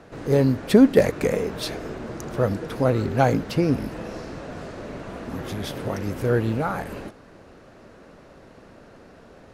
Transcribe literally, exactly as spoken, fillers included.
In two decades, from twenty nineteen, which is twenty thirty-nine,